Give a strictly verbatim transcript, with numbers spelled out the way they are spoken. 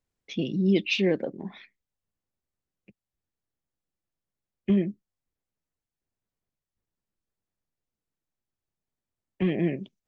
挺益智的呢。嗯嗯嗯。